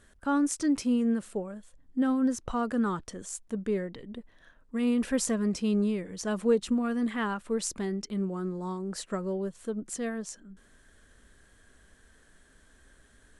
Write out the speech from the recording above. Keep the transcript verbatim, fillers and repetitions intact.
Constantine the Fourth, known as Pogonatus the Bearded, reigned for seventeen years, of which more than half were spent in one long struggle with the Saracens.